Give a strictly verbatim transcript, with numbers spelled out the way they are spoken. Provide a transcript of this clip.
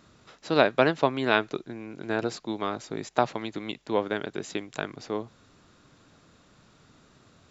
So like, but then for me like I'm to in another school mah, so it's tough for me to meet two of them at the same time also.